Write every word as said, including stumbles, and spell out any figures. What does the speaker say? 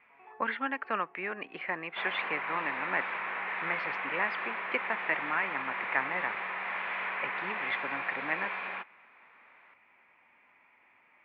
ορισμένα εκ των οποίων είχαν ύψος σχεδόν ένα μέτρο, μέσα στη λάσπη και τα θερμά ιαματικά νερά. Εκεί βρίσκονταν κρυμμένα